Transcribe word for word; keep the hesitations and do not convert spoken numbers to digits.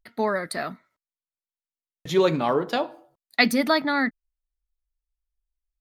Boruto. Did you like Naruto? I did like Naruto.